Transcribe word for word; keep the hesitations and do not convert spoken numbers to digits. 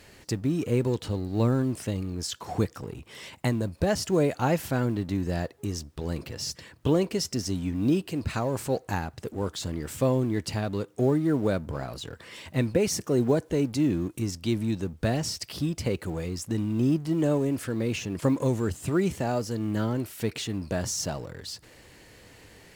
to be able to learn things quickly. And the best way I've found to do that is Blinkist. Blinkist is a unique and powerful app that works on your phone, your tablet, or your web browser. And basically what they do is give you the best key takeaways, the need-to-know information from over three thousand nonfiction bestsellers.